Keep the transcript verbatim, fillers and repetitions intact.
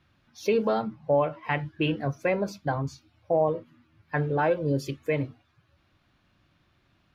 Seaburn Hall had been a famous dance hall and live music venue.